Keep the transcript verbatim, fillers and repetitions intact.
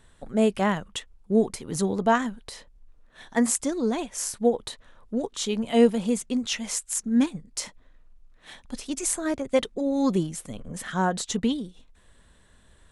make out what it was all about, and still less what watching over his interests meant. But he decided that all these things had to be.